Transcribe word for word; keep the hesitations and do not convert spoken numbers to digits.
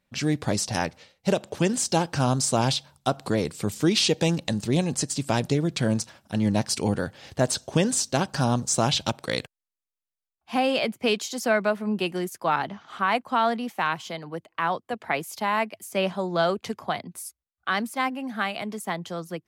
luxury price tag. Hit up quince.com slash upgrade for free shipping and three sixty-five day returns on your next order. That's quince.com slash upgrade. Hey, it's Paige DeSorbo from Giggly Squad. High quality fashion without the price tag. Say hello to Quince. I'm snagging high-end essentials like